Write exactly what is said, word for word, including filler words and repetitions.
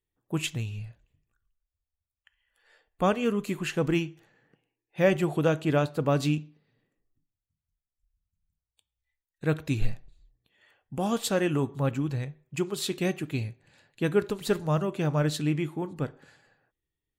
کچھ نہیں ہے۔ پانی اور روح کی خوشخبری ہے جو خدا کی راستہ بازی رکھتی ہے۔ بہت سارے لوگ موجود ہیں جو مجھ سے کہہ چکے ہیں کہ اگر تم صرف مانو کہ ہمارے صلیبی خون پر